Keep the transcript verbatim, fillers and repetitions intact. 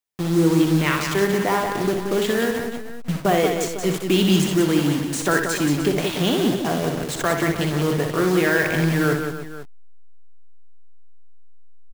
really mastered that lip closure. But if babies really start to get the hang of straw drinking a little bit earlier, and you're